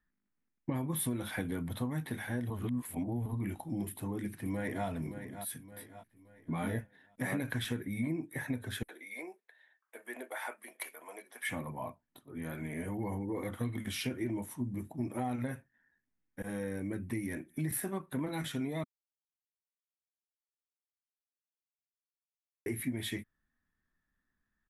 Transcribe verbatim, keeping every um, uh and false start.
ما هو بص أقول لك حاجة، بطبيعة الحال الرجل فهو الرجل يكون مستواه الاجتماعي أعلى من الست. معايا؟ إحنا كشرقيين إحنا كشرقيين بنبقى حابين كده، ما نكدبش على بعض. يعني هو هو الراجل الشرقي المفروض بيكون أعلى آه ماديا، لسبب كمان عشان يعرف يلاقي في مشاكل.